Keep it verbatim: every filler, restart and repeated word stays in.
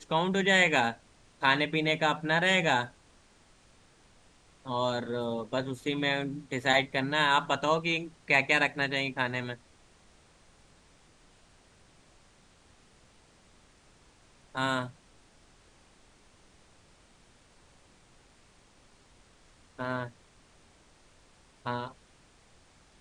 Discount हो जाएगा, खाने पीने का अपना रहेगा। और अ, बस उसी में डिसाइड करना है। आप बताओ कि क्या क्या रखना चाहिए खाने में। हाँ। हाँ। हाँ।